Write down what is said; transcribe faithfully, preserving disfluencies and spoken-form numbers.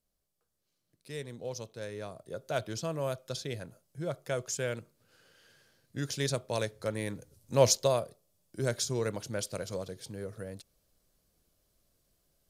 geeniosoite ja, ja täytyy sanoa, että siihen hyökkäykseen yksi lisäpalikka niin nostaa yhdeksi suurimmaksi mestarisuosiksi New York Rangers.